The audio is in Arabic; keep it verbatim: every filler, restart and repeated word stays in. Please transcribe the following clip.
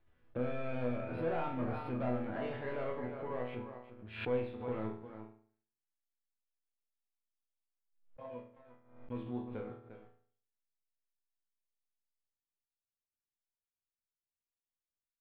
آه، أسئلة عامة بس بقى لما أي حاجة لها علاقة بالكورة عشان مش كويس في الكورة أوي. مظبوط تمام.